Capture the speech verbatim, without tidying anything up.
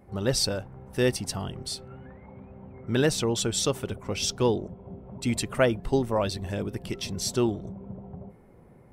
Melissa thirty times. Melissa also suffered a crushed skull due to Craig pulverising her with a kitchen stool.